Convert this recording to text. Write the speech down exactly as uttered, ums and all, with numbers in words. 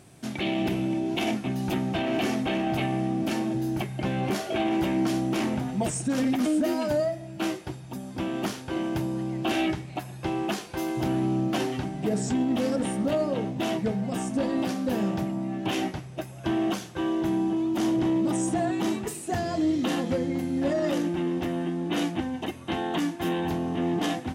Mustard salad. Guess you better slow your Mustang down. Mustang salad, my baby.